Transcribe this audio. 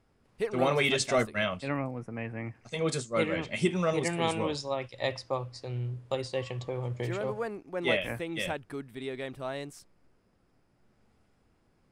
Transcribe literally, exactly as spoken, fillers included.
Hit the one where you just drove around. Hit and Run was amazing. I think it was just Road Rage. Hit and Run was cool as well. Hit and Run was like Xbox and PlayStation two, I'm pretty sure. Do you remember when, when like, yeah, things yeah. had good video game tie-ins?